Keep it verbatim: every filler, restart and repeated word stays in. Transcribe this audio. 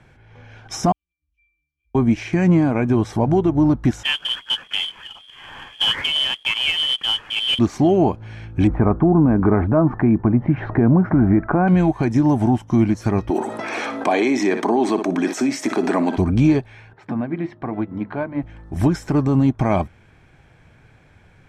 Самое вещание Радио Свобода было писать слово. Литературная, гражданская и политическая мысль веками уходила в русскую литературу. Поэзия, проза, публицистика, драматургия становились проводниками выстраданной правды.